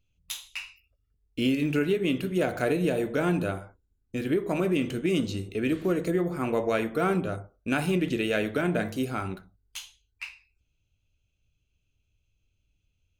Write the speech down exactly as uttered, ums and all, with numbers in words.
Irindiro ry'ebintu bya kare rya Uganda niribikwamu ebintu bingi ebirikworeka eby'obuhangwa bwa Uganda n'ahindugire ya Uganda nk'ihanga.